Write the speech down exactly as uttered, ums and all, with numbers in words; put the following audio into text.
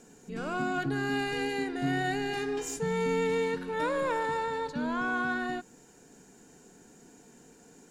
Your name in secret.